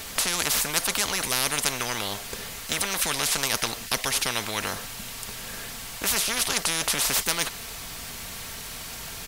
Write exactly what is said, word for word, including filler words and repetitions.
Two, it's significantly louder than normal, even if we're listening at the upper sternal border. This is usually due to systemic